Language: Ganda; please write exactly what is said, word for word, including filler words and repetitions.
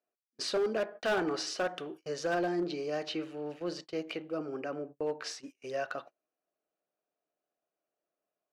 Nsonda ttaano ssatu eza langi eya kivuuvu ziteekeddwa munda mu bookisi ey'akakomo.